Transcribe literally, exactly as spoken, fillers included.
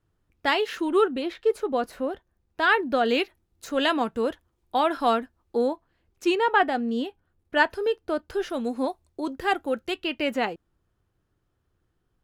তাই শুরুর বেশ কিছু বছর তাঁর দলের ছোলা মটর, অড়হর ও চীনাবাদাম নিয়ে প্রাথমিক তথ্যসমূহ উদ্ধার করতে কেটে যায়।